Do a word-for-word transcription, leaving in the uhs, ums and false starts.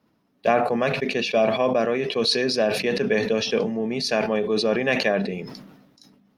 در کمک به کشورها برای توسعه ظرفیت بهداشت عمومی سرمایه‌گذاری نکرده‌ایم.